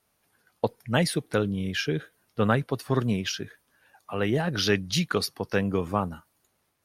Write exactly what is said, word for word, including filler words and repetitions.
"Od najsubtelniejszych do najpotworniejszych, ale jakże dziko spotęgowana!"